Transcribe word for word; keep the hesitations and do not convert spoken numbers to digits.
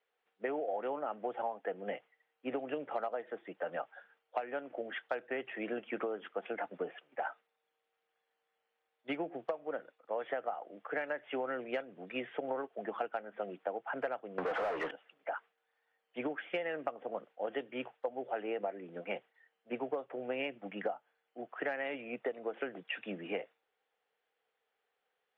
매우 어려운 안보 상황 때문에 이동 중 변화가 있을 수 있다며 관련 공식 발표에 주의를 기울여 줄 것을 당부했습니다. 미국 국방부는 러시아가 우크라이나 지원을 위한 무기 수송로를 공격할 가능성이 있다고 판단하고 있는 것으로 알려졌습니다. 미국 씨엔엔 방송은 어제 미 국방부 관리의 말을 인용해 미국과 동맹의 무기가 우크라이나에 유입되는 것을 늦추기 위해